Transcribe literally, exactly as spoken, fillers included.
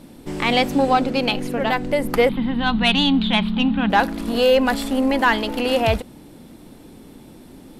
And let's move on to the next product. Product is this. This is a very interesting product. ये machine में डालने के लिए है.